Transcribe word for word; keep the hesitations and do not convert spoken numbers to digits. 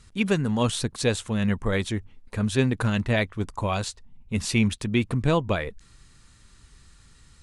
Even the most successful enterpriser comes into contact with cost and seems to be compelled by it.